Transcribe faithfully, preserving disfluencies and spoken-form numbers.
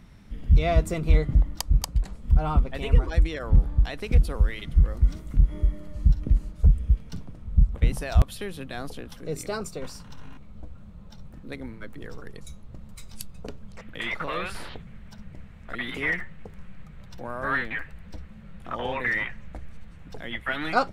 Yeah, it's in here. I don't have a camera. I think it might be a. I think it's a rage, bro. Wait, is that upstairs or downstairs? It's you? downstairs. I think it might be a raid. Are you close? Are you here? Where are you? How old are you? Are you friendly? Oh.